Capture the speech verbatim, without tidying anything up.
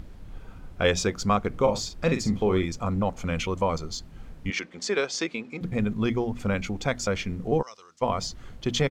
A S X Market Goss and its employees are not financial advisors. You should consider seeking independent legal, financial, taxation or other advice to check